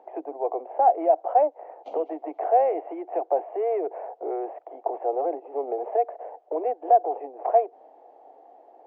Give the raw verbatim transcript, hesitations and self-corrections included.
de loi comme ça, et après, dans des décrets, essayer de faire passer euh, ce qui concernerait les unions de même sexe. On est là dans une vraie